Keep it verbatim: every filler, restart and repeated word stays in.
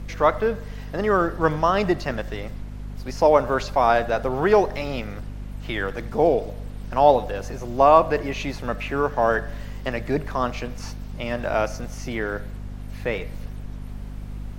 instructive. And then you reminded Timothy, as we saw in verse five, that the real aim here, the goal in all of this, is love that issues from a pure heart and a good conscience and a sincere faith.